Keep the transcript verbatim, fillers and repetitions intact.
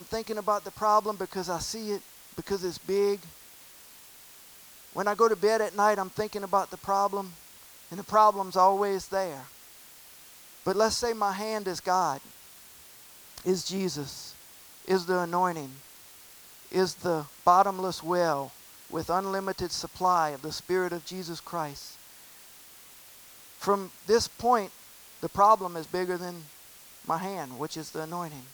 I'm thinking about the problem because I see it, because it's big. When I go to bed at night, I'm thinking about the problem, and the problem's always there. But let's say my hand is God, is Jesus, is the anointing, is the bottomless well with unlimited supply of the Spirit of Jesus Christ. From this point, the problem is bigger than my hand, which is the anointing.